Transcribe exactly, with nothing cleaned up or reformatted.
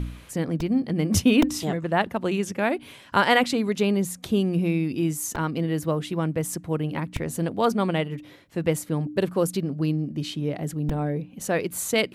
accidentally didn't and then did. Yep. Remember that a couple of years ago. Uh, and actually Regina King, who is um, in it as well, she won Best Supporting Actress and it was nominated for Best Film, but of course didn't win this year, as we know. So it's set